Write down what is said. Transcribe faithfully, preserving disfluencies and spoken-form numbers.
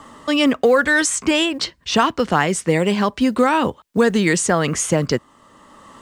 million orders stage? Shopify's there to help you grow. Whether you're selling scented